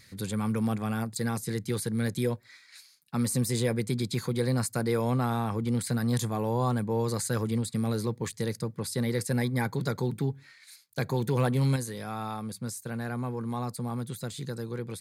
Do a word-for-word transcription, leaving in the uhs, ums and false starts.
protože mám doma dvanáct, třináctiletýho, sedmiletýho a myslím si, že aby ty děti chodili na stadion a hodinu se na ně řvalo, anebo zase hodinu s nima lezlo po čtyřech, to prostě nejde, chce najít nějakou takovou tu, takovou tu hladinu mezi a my jsme s trenérama odmala, co máme tu starší kategorii, prostě